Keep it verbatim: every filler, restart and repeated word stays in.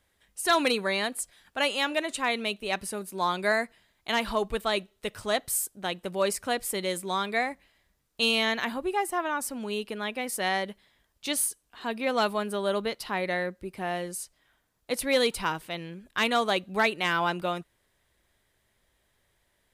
So many rants, but I am going to try and make the episodes longer, and I hope with, like, the clips, like the voice clips, it is longer. And I hope you guys have an awesome week, and like I said, just hug your loved ones a little bit tighter because it's really tough, and I know, like, right now I'm going